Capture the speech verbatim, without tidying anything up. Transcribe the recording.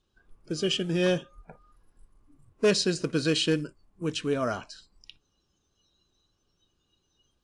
position here. This is the position which we are at.